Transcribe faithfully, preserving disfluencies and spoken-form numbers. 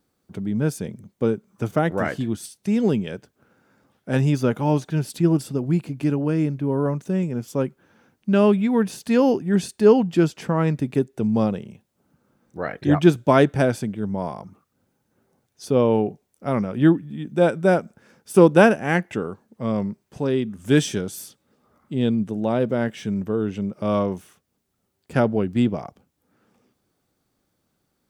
to be missing. But the fact right. that he was stealing it, and he's like, oh, I was going to steal it so that we could get away and do our own thing. And it's like, no, you were still, you're still just trying to get the money. Right. You're yep. just bypassing your mom. So I don't know. You're you, that, that, so that actor um, played Vicious in the live action version of Cowboy Bebop.